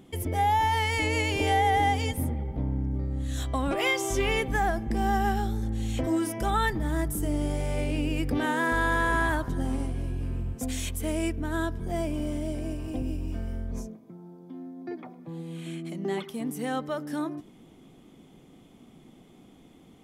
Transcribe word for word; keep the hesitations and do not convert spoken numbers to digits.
space? Or is she the girl who's gonna take my place, take my place? And I can't help but come